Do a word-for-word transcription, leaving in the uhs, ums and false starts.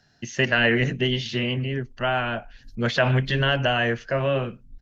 E sei lá, eu herdei gene pra gostar muito de nadar. Eu ficava